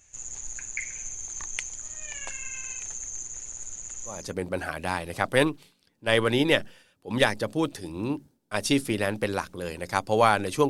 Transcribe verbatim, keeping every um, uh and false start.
ก็อาจจะเป็นปัญหาได้นะครับเพราะฉะนั้นในวันนี้เนี่ยผมอยากจะพูดถึงอาชีพฟรีแลนซ์เป็นหลักเลยนะครับเพราะว่าในช่วง